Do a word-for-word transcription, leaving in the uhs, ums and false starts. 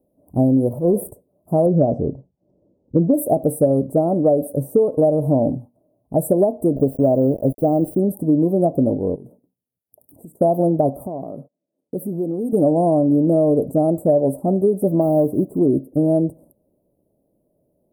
I am your host, Holly Hazard. In this episode, John writes a short letter home. I selected this letter as John seems to be moving up in the world. He's traveling by car. If you've been reading along, you know that John travels hundreds of miles each week, and